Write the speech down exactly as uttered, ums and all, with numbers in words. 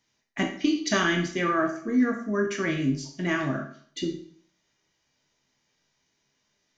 At peak times, there are three or four trains an hour to